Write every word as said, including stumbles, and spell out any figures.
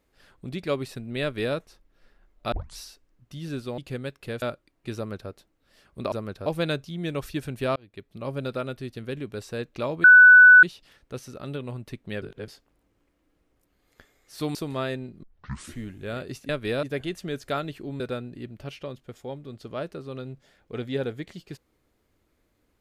Und die, glaube ich, sind mehr wert, als die Saison D K Metcalf gesammelt hat. Und auch, gesammelt hat. Auch wenn er die mir noch vier, fünf Jahre gibt. Und auch wenn er dann natürlich den Value besser hält, glaube ich, dass das andere noch einen Tick mehr ist. So, so mein Gefühl, ja. Ich, ja wer, da geht es mir jetzt gar nicht um, der dann eben Touchdowns performt und so weiter, sondern, oder wie hat er wirklich gesagt,